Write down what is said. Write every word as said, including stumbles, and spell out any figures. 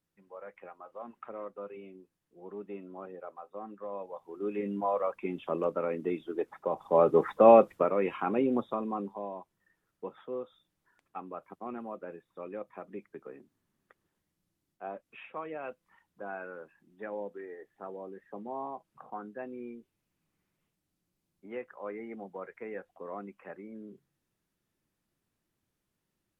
مبارک رمضان قرار داریم. ورود این ماه رمضان را و حلول این ماه را که انشالله در آینده زود اتفاق خواهد افتاد برای همه مسلمان ها خصوص هموطنان ما در استرالیا تبریک بگوییم. شاید در جواب سوال شما خواندن یک آیه مبارکه از قرآن کریم